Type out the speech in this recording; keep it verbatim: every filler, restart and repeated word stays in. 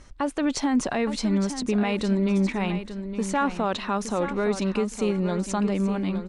As the return to Overton was to be made on the noon train, the Southard household rose in good season on Sunday morning.